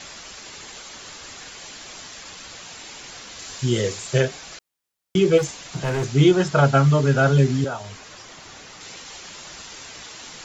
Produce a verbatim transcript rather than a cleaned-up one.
Yes. Te vives, te desvives tratando de darle vida a otros.